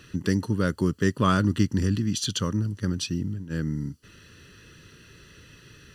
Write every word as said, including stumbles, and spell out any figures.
Den kunne være gået begge veje. Nu gik den heldigvis til Tottenham, kan man sige. Men, øhm,